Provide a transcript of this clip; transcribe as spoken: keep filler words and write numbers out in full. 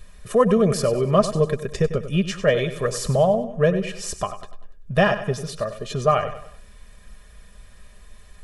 Before doing so, we must look at the tip of each ray for a small reddish spot. That is the starfish's eye.